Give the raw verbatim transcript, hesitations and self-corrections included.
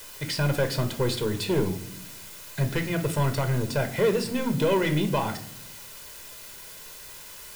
sound effects on Toy Story two and picking up the phone and talking to the tech, hey, this new Do Re Mi box